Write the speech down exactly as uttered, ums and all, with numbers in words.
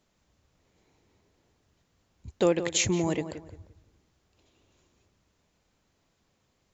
толик чморик